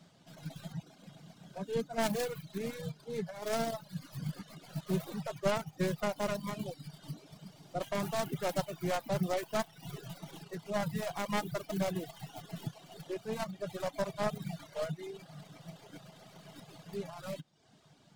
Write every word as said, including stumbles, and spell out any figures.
Jadi terakhir di Wihara Dusun Tebak, Desa Karangmangu. Terpantau tidak ada kegiatan Waisak, situasi aman terkendali. Itu yang bisa dilaporkan dari Wihara